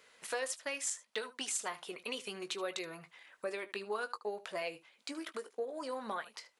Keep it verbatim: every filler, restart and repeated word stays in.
First place, don't be slack in anything that you are doing. Whether it be work or play, do it with all your might.